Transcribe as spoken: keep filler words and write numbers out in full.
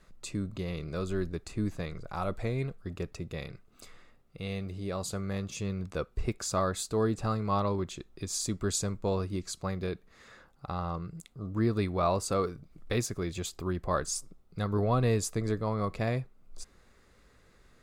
to gain. Those are the two things, out of pain or get to gain. And he also mentioned the Pixar storytelling model, which is super simple. He explained it um, really well. So basically it's just three parts. Number one is things are going okay.